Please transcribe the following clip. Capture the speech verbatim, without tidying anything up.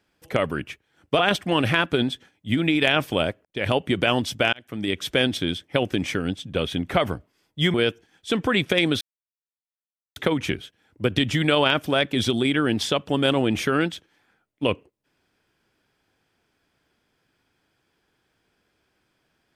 coverage. But last one happens, you need Aflac to help you bounce back from the expenses health insurance doesn't cover. You with some pretty famous coaches. But did you know Aflac is a leader in supplemental insurance? Look,